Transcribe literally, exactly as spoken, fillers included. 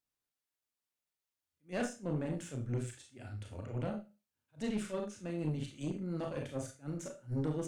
Im ersten Moment verblüfft die Antwort, oder? Hatte die Volksmenge nicht eben noch etwas ganz anderes